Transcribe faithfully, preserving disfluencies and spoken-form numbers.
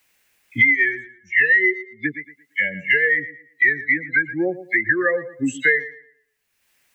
He is Jay, and Jay is the individual, the hero who saved